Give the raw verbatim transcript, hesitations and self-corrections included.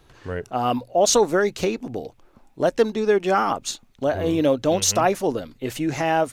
Right. Um, also very capable. Let them do their jobs. Let, mm-hmm. You know, don't mm-hmm. stifle them. If you have